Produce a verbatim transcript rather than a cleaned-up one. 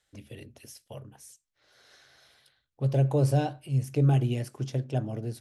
diferentes formas. Otra cosa es que María escucha el clamor de